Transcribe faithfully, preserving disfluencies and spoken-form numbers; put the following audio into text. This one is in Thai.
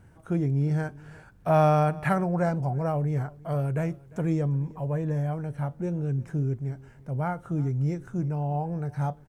คืออย่างนี้ฮะทางโรงแรมของเราเนี่ยได้เตรียมเอาไว้แล้วนะครับเรื่องเงินคืนเนี่ยแต่ว่าคืออย่างนี้คือน้องนะครับ